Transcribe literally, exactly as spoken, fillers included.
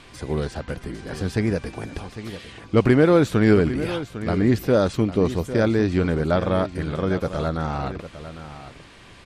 seguro desapercibidas. Enseguida te cuento. Lo primero, el sonido del día. La ministra de Asuntos Sociales, Ione Belarra, en la radio catalana